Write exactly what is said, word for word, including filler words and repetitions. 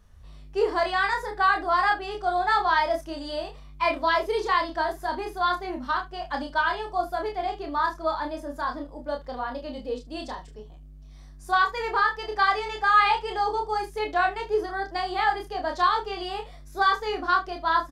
कि हरियाणा सरकार द्वारा भी कोरोना वायरस के लिए एडवाइजरी जारी कर सभी स्वास्थ्य विभाग के अधिकारियों को सभी तरह के मास्क व अन्य संसाधन उपलब्ध करवाने के निर्देश दिए जा चुके हैं। स्वास्थ्य विभाग के अधिकारियों ने कहा है कि लोगों को इससे डरने की जरूरत नहीं है और इसके बचाव के लिए स्वास्थ्य विभाग के पास